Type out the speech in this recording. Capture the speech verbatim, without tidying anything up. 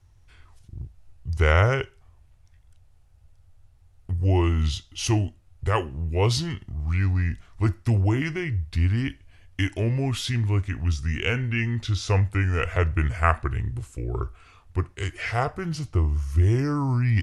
That was so that wasn't really like the way they did it. It almost seemed like it was the ending to something that had been happening before, but it happens at the very